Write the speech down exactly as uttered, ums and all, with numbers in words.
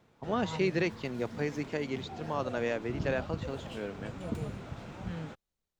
Ama şey direkt yani yapay zekayı geliştirme adına veya veriyle alakalı çalışmıyorum ya. Hmm.